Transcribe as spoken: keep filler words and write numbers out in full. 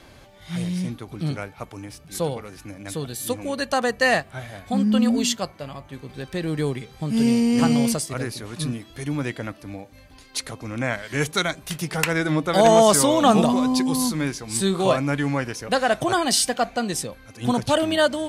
はい、セントクルトラルハポネスっていうところですね。そう、そうです。そこで食べて、はいはい、本当に美味しかったなということでペルー料理本当に堪能させていただきます。あれですよ、別にペルーまで行かなくても近くのねレストランティティカカでも食べれますよ。あ、そうなんだ。僕はおすすめですよ。すごい、かなりうまいですよ。だからこの話したかったんですよ。このパルミラ洞